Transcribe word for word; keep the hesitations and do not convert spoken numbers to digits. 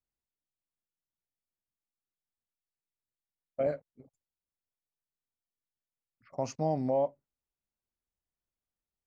Ouais, franchement, moi,